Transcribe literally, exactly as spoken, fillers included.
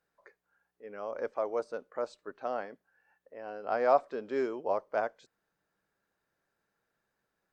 you know, if I wasn't pressed for time. And I often do walk back to